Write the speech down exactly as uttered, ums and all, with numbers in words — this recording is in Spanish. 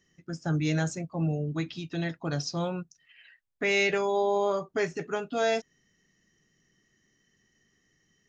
pues también hacen como un huequito en el corazón, pero pues de pronto es